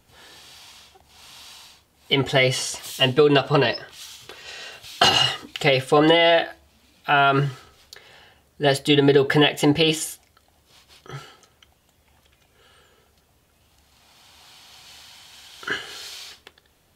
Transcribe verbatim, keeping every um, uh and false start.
in place and building up on it. Okay, from there, um, let's do the middle connecting piece.